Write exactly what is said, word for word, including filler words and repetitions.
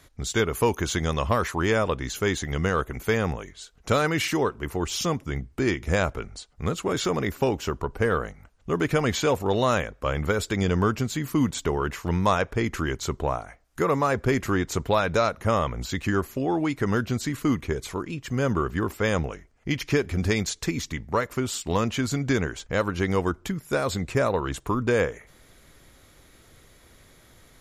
instead of focusing on the harsh realities facing American families. Time is short before something big happens, and that's why so many folks are preparing. They're becoming self-reliant by investing in emergency food storage from My Patriot Supply. Go to my patriot supply dot com and secure four-week emergency food kits for each member of your family. Each kit contains tasty breakfasts, lunches, and dinners, averaging over two thousand calories per day.